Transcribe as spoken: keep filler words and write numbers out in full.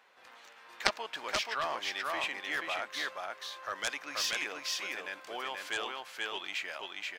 Coupled to a Coupled strong, to a strong and efficient, and efficient gearbox, gearbox hermetically, hermetically sealed, sealed within an oil-filled pulley shell.